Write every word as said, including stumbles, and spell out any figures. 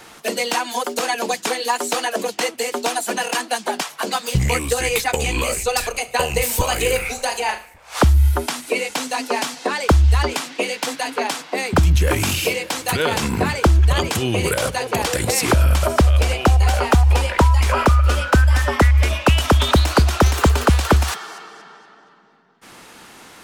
Prende la motora, los guachos en la zona, los brotes de tona suena ran tan tan. Ando a mil por hora y ella viene sola porque está de moda, quiere putaquear. Quiere putaquear, dale, dale, quiere putaquear, ey. D J quiere putaquear, dale, dale, quiere putaquear, potencia. Quiere putaquear, quiere putaquear, quiere putaquear.